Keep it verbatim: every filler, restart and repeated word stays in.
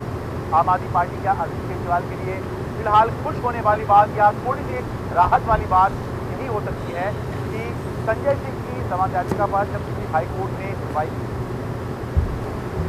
आम आदमी पार्टी का अरविंद केजरीवाल के लिए फिलहाल खुश होने वाली बात या थोड़ी सी राहत वाली बात यही हो सकती है कि संजय सिंह की जमानत याचिका पर जब दिल्ली हाईकोर्ट ने सुनवाई की